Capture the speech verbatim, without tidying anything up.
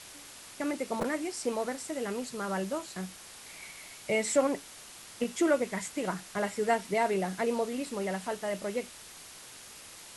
como nadie sin moverse de la misma baldosa. Eh, son el chulo que castiga a la ciudad de Ávila, al inmovilismo y a la falta de proyecto.